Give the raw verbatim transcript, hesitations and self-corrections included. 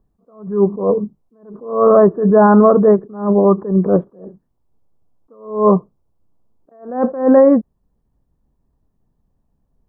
तो जू को मेरे को ऐसे जानवर देखना बहुत इंटरेस्ट है। तो पहले पहले ही